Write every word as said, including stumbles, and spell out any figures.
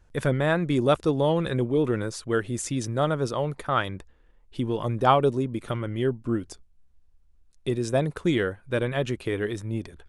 If a man be left alone in a wilderness where he sees none of his own kind, he will undoubtedly become a mere brute. It is then clear that an educator is needed.